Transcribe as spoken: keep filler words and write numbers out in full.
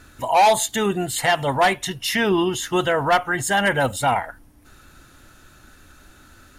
All students have the right to choose who their representatives are.